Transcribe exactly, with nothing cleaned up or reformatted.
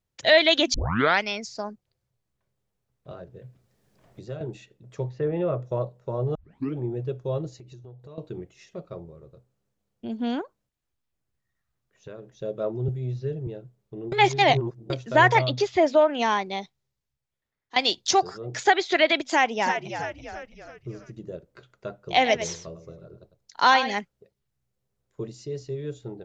Öyle geçiyor yani en son. Hadi. Güzelmiş. Çok seveni var. Puan, puanı IMD puanı sekiz nokta altı. Müthiş rakam bu arada. Hı hı. Güzel güzel. Ben bunu bir izlerim ya. Bunun Mesela birkaç tane zaten daha iki sezon yani. Hani çok sezon kısa bir sürede biter yani. hızlı gider. kırk dakikalık en Evet. fazla herhalde. Aynen. Polisiye seviyorsun